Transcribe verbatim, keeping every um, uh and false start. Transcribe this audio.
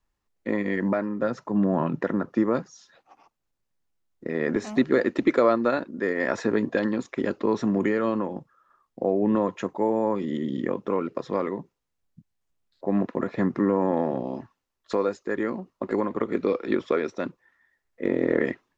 eh, bandas como alternativas, eh, de esa Ok. típica, típica banda de hace veinte años que ya todos se murieron o, o uno chocó y otro le pasó algo, como por ejemplo Soda Stereo, aunque bueno, creo que to- ellos todavía están. Eh,